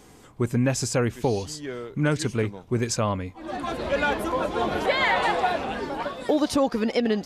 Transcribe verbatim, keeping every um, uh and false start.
with the necessary force, notably with its army. All the talk of an imminent